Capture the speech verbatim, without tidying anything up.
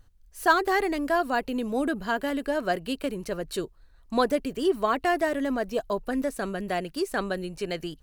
సాధారణంగా వాటిని మూడు భాగాలుగా వర్గీకరించవచ్చు, మొదటిది వాటాదారుల మధ్య ఒప్పంద సంబంధానికి సంబంధించినది.